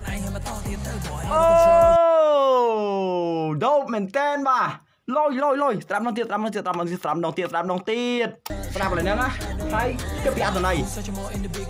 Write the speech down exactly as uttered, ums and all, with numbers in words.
ô đâu mình tên mà lôi lôi lôi tám đồng tiền tám đồng tiền tám đồng tiền tám đồng tiền tám đồng tiền tám lại nữa hay tiếp theo tuần này